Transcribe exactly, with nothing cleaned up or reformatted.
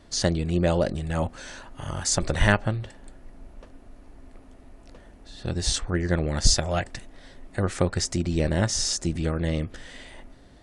send you an email letting you know uh, something happened. So this is where you're going to want to select EverFocus D D N S, D V R name,